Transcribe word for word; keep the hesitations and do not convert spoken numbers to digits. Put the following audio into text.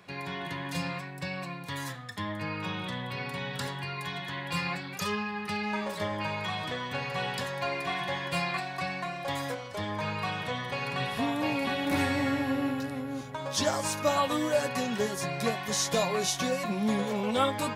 Just follow the record, let's get the story straight. Me and Uncle